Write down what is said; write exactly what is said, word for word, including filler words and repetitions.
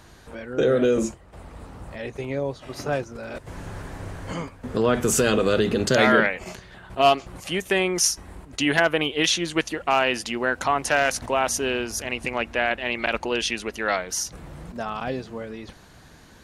Better there it is. Anything else besides that? I like the sound of that. He can tag All right. it. Um, few things. Do you have any issues with your eyes? Do you wear contacts, glasses, anything like that? Any medical issues with your eyes? Nah, I just wear these